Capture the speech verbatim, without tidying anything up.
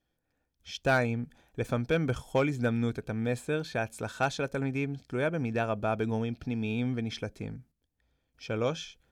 שתיים. לפמפם בכל הזדמנות את המסר שההצלחה של התלמידים תלויה במידה רבה בגורמים פנימיים ונשלטים. שלוש.